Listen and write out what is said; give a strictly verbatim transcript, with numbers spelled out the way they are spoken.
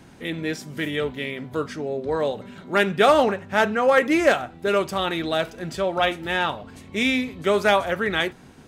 in this video game virtual world. Rendon had no idea that Otani left until right now. He goes out every night